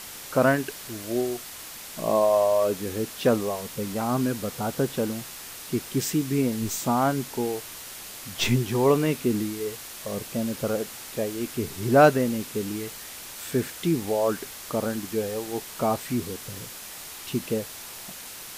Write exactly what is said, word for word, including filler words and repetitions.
Current वो आ, जो है चल रहा होता है। यहाँ मैं बताता चलूँ कि किसी भी इंसान को झंझोड़ने के लिए और कहने तरह चाहिए कि हिला देने के लिए पचास वोल्ट करंट जो है वो काफ़ी होता है, ठीक है।